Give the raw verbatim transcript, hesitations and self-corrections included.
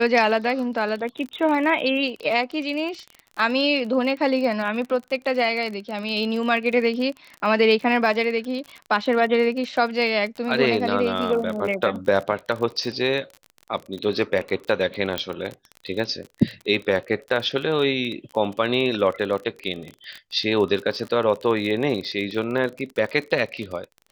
যে আলাদা, কিন্তু আলাদা কিচ্ছু হয় না, এই একই জিনিস। আমি ধনেখালি কেন, আমি প্রত্যেকটা জায়গায় দেখি, আমি এই নিউ মার্কেটে দেখি, আমাদের এইখানের বাজারে দেখি, পাশের বাজারে দেখি, সব জায়গায় এক। তুমি আরে না ধনেখালি না, থেকে কি করে নিলে ব্যাপারটা এটা? ব্যাপারটা হচ্ছে যে আপনি তো যে প্যাকেটটা দেখেন আসলে, ঠিক আছে, এই প্যাকেটটা আসলে ওই কোম্পানি লটে লটে কেনে, সে ওদের কাছে তো আর অত ইয়ে নেই, সেই জন্য আর কি প্যাকেটটা একই হয়।